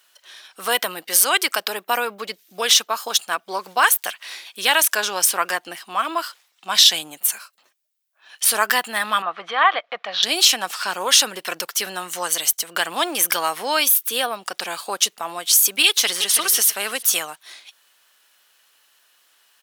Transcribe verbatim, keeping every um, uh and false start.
В этом эпизоде, который порой будет больше похож на блокбастер, я расскажу о суррогатных мамах-мошенницах. Суррогатная мама в идеале – это женщина в хорошем репродуктивном возрасте, в гармонии с головой, с телом, которая хочет помочь себе через ресурсы своего тела.